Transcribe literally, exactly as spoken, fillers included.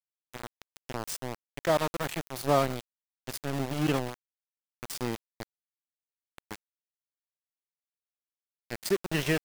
Čeká na to naše pozvání, že jsme mu vírou, jak si udržet